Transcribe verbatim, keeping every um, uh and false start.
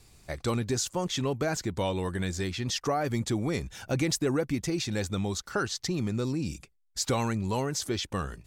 Act on a dysfunctional basketball organization striving to win against their reputation as the most cursed team in the league. Starring Lawrence Fishburne.